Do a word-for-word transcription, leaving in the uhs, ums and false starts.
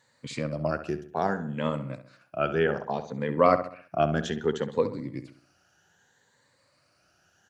machine on the market, bar none. Uh, they are awesome. They rock. Uh, mention Coach Unplugged to give you three.